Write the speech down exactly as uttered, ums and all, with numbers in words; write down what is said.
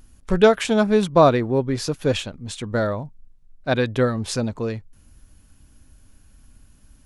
"Production of his body will be sufficient, Mister Barrow," added Durham cynically.